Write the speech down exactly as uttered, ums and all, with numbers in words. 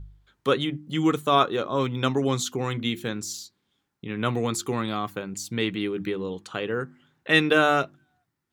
But you you would have thought, oh, number one scoring defense, you know, number one scoring offense, maybe it would be a little tighter. And uh,